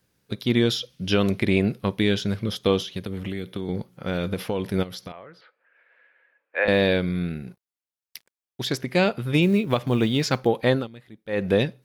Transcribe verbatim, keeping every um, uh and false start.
Ο κύριος John Green, ο οποίος είναι γνωστός για το βιβλίο του uh, The Fault in Our Stars, ε, ουσιαστικά δίνει βαθμολογίες από ένα μέχρι πέντε